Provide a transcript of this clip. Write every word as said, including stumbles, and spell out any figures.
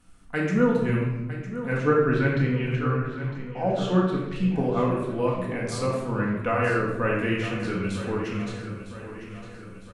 I drilled him I drilled as representing in turn all sorts of people out of luck and suffering dire privations and misfortunes.